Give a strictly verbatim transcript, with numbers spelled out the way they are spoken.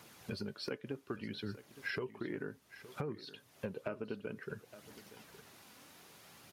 is an executive producer, show creator, host, and avid adventurer.